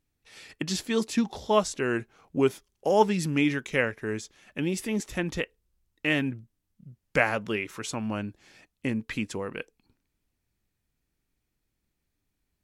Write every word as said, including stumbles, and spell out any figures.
It just feels too clustered with all these major characters, and these things tend to end badly for someone in Pete's orbit.